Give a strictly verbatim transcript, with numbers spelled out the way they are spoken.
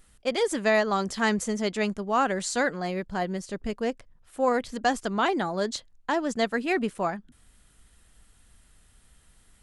"It is a very long time since I drank the water, certainly," replied Mister Pickwick, "for, to the best of my knowledge, I was never here before."